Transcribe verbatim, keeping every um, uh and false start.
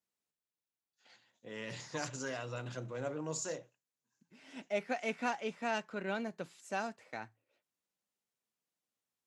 אז אנחנו בואי נעביר נושא. איך הקורונה תופסה אותך?